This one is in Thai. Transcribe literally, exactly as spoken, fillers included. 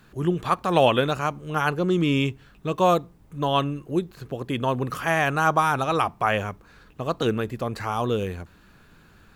อุ้ยลุงพักตลอดเลยนะครับงานก็ไม่มีแล้วก็นอนอุ้ยปกตินอนบนแคร่หน้าบ้านแล้วก็หลับไปครับแล้วก็ตื่นมาทีตอนเช้าเลยครับ